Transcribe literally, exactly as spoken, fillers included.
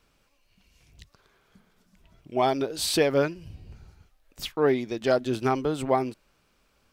One, seven, three, the judges' numbers. One.